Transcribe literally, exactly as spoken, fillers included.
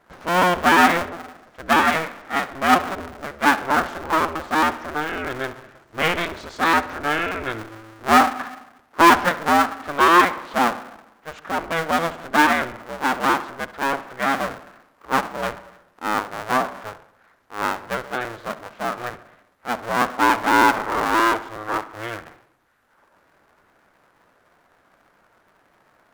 Oh, today, today at Milton, we've got nursing home this afternoon, and then meetings this afternoon, and work, project work tonight. So just come be with us today, and we'll have lots of good times together. Hopefully, uh, we'll work to uh, do things that will certainly help glorify God in our lives and in our community.